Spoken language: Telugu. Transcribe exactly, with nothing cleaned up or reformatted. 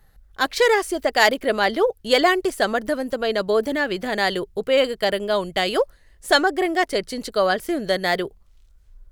అక్షరాస్యత కార్యక్రమాల్లో ఎలాంటి సమర్థవంతమైన బోధనా విధానాలు ఉపయోగకరంగా ఉంటాయో సమగ్రంగా చర్చించుకోవాల్సి ఉందన్నారు.